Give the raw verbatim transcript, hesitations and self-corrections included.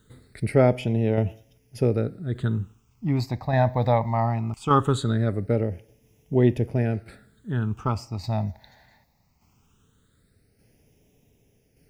contraption here so that I can use the clamp without marring the surface, and I have a better way to clamp and press this in.